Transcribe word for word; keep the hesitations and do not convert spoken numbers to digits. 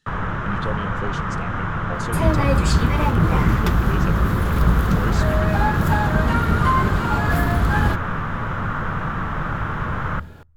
And you tell me inflation's not going to also continue to raise it. Of course,